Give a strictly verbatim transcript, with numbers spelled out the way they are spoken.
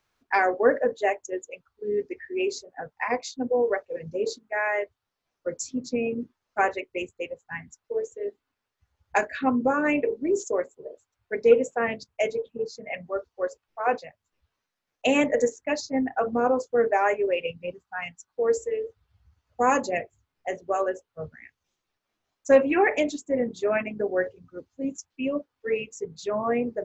Our work objectives include the creation of actionable recommendation guides for teaching project-based data science courses, a combined resource list for data science education and workforce projects, and a discussion of models for evaluating data science courses, projects, as well as programs. So if you're interested in joining the working group, please feel free to join the